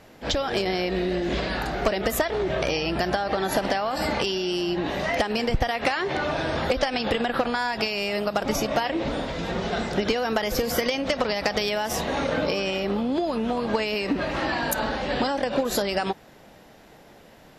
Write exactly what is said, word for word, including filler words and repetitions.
Yo, eh, por empezar, eh, encantado de conocerte a vos y también de estar acá. Esta es mi primer jornada que vengo a participar. Me digo que me pareció excelente porque acá te llevas eh, muy, muy buen, buenos recursos, digamos.